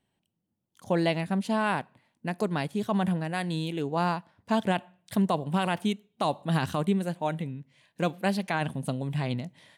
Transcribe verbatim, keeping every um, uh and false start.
คนแรงงานข้ามชาตินักกฎหมายที่เข้ามาทำงานด้านนี้หรือว่าภาครัฐคำตอบของภาครัฐที่ตอบมาหาเขาที่มันสะท้อนถึงระบบราชการของสังคมไทยเนี่ย